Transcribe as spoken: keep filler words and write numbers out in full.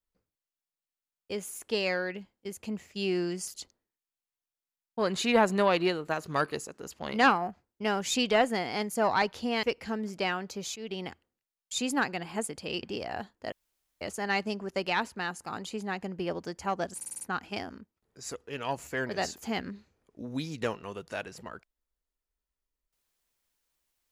is scared, is confused. Well, and she has no idea that that's Marcus at this point. No, no, she doesn't. And so I can't, if it comes down to shooting, she's not going to hesitate. Idea that is, and I think with the gas mask on, she's not going to be able to tell that it's not him. So, in all fairness, or that it's him. We don't know that that is Marcus.